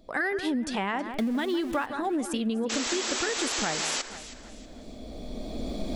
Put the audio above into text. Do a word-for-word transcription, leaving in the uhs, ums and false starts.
Earn him, Tad, and the money you brought home this evening will complete the purchase price.